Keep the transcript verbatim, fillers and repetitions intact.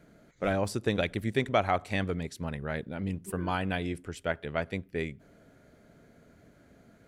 But I also think, like, if you think about how Canva makes money, right? I mean, from my naive perspective, I think they